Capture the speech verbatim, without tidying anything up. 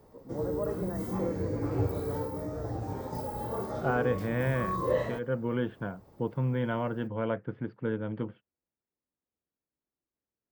আরে হ্যাঁ, এটা বলিস না। প্রথম দিন আমার যে ভয় লাগতেছিল স্কুলে যেতে, আমি তো